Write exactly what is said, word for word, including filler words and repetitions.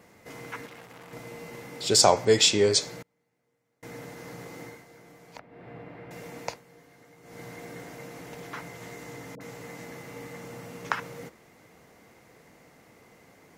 It's just how big she is.